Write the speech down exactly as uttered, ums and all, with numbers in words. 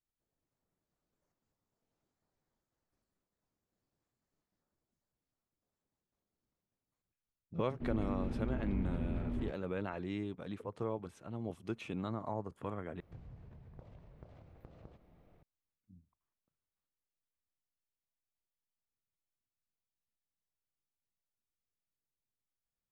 دارك، انا سامع ان في قلبان عليه بقالي فتره، بس انا ما فضيتش ان انا اقعد اتفرج عليه.